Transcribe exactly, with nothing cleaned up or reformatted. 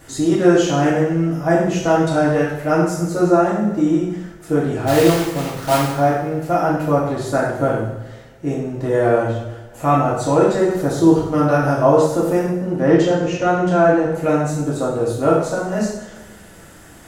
Siedel scheinen ein Bestandteil der Pflanzen zu sein, die für die Heilung von Krankheiten verantwortlich sein können. In der Pharmazeutik versucht man dann herauszufinden, welcher Bestandteil der Pflanzen besonders wirksam ist.